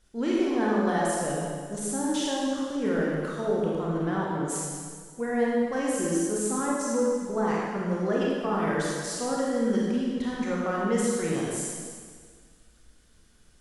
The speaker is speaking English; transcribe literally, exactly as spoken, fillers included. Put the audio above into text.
Leaving Unalaska, the sun shone clear and cold upon the mountains, where in places the sides looked black from the late fires started in the deep tundra by miscreants.